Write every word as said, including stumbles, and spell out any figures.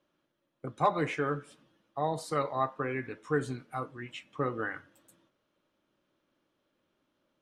The publisher also operated a prison outreach program.